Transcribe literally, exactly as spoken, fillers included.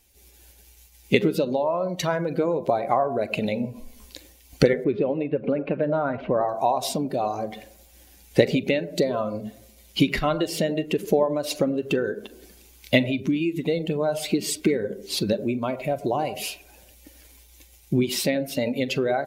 It was a long time ago by our reckoning, but it was only the blink of an eye for our awesome God that he bent down, he condescended to form us from the dirt, and he breathed into us his spirit so that we might have life. We sense and interact